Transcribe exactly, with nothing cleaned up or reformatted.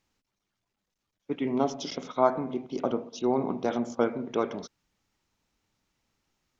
Für dynastische Fragen blieb die Adoption und deren Folgen bedeutungslos.